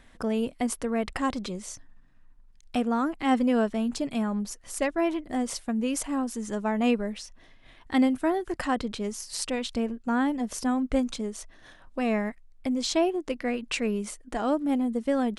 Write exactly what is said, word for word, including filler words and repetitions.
as the red cottages. A long avenue of ancient elms separated us from these houses of our neighbors, and in front of the cottages stretched a line of stone benches where, in the shade of the great trees, the old men of the village